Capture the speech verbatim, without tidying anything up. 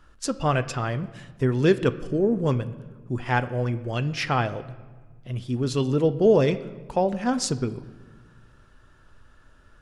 Once upon a time, there lived a poor woman who had only one child, and he was a little boy called Hassebu.